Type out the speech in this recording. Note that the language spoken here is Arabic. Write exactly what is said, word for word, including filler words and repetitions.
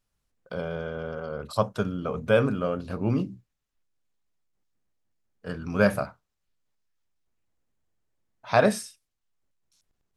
آه الخط اللي قدام اللي هو الهجومي. المدافع. حارس.